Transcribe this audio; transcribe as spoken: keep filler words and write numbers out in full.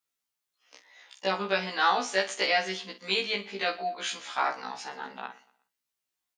Darüber hinaus setzte er sich mit medienpädagogischen Fragen auseinander.